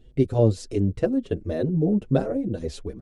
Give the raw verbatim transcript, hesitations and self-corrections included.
because intelligent men won't marry nice women.